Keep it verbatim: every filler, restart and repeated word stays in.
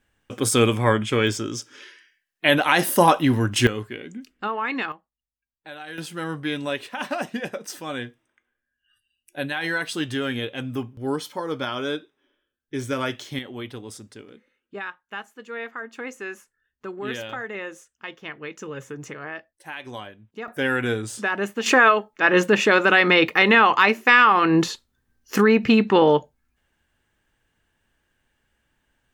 episode of Hard Choices. And I thought you were joking. Oh, I know. And I just remember being like, haha, yeah, that's funny. And now you're actually doing it. And the worst part about it is that I can't wait to listen to it. Yeah, that's the joy of Hard Choices. The worst yeah. part is I can't wait to listen to it. Tagline. Yep. There it is. That is the show. That is the show that I make. I know. I found three people